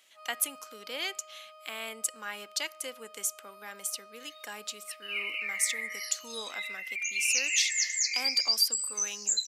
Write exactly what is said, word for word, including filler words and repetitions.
that's included, and my objective with this program is to really guide you through mastering the tool of market research and also growing your